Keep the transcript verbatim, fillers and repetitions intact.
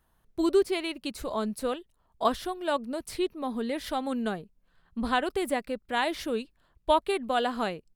পুদুচেরির কিছু অঞ্চল অসংলগ্ন ছিটমহলের সমন্বয়, ভারতে যাকে প্রায়শই 'পকেট' বলা হয়।